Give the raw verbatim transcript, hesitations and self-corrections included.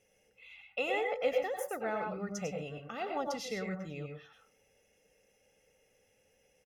And if that's the route you're taking, I want to share with you